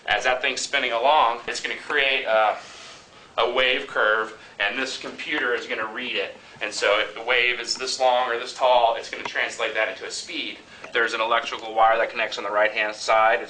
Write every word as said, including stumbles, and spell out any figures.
As that thing's spinning along, it's going to create a, a wave curve, and this computer is going to read it. And so if the wave is this long or this tall, it's going to translate that into a speed. There's an electrical wire that connects on the right-hand side. It's